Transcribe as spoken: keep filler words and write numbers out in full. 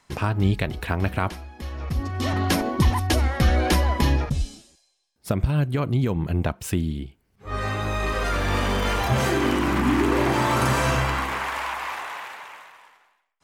พาร์ทนี้กันอีกครั้งนะครับสัมภาษณ์ยอดนิยมอันดับสี่